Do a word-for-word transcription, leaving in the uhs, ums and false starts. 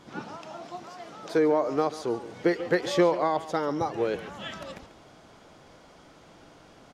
Too hot and hustle. Bit, bit short half time that way.